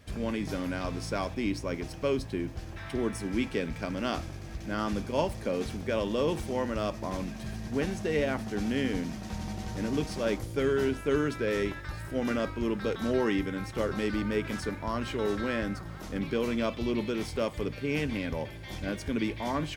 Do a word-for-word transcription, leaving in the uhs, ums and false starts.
twenty zone out of the southeast like it's supposed to towards the weekend coming up. Now on the Gulf Coast, we've got a low forming up on Wednesday afternoon, and it looks like thir- Thursday forming up a little bit more even and start maybe making some onshore winds and building up a little bit of stuff for the panhandle. Now it's going to be onshore